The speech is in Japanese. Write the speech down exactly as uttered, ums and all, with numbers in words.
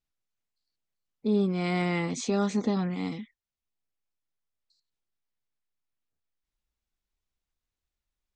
いいね。幸せだよね。